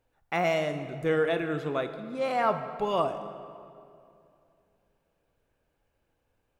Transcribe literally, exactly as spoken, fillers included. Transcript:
And their editors are like, yeah, but.